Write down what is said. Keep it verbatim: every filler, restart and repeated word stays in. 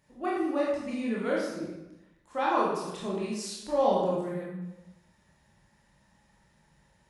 When he went to the university, crowds of toadies sprawled over him.